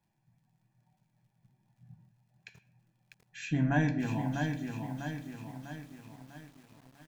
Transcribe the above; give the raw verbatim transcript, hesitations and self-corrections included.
She may be lost. She may be lost. She may be lost.